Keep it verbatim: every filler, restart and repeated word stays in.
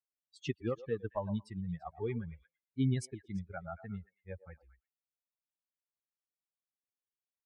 с четвертой дополнительными обоймами и несколькими гранатами эф один.